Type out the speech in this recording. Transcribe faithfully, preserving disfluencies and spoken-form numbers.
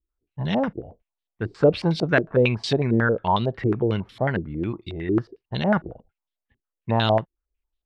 An apple. The substance of that thing sitting there on the table in front of you is an apple. Now,